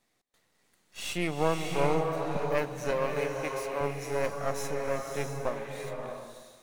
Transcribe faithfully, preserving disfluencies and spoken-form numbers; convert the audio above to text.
She won both at the Olympics on the asymmetric bars.